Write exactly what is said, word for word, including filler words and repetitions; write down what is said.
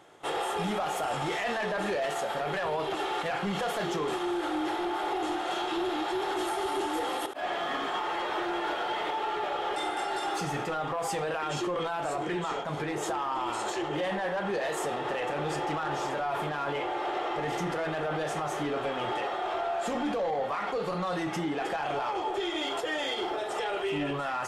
Divas di N W S per la prima volta nella quinta stagione. Sì, settimana prossima verrà incoronata la prima campionessa di N W S, mentre tra due settimane ci sarà la finale per il titolo N W S maschile, ovviamente. Subito va col torneo di T, la Carla, su una